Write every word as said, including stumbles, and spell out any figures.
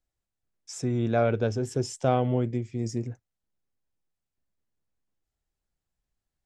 Sí, la verdad, eso estaba muy difícil.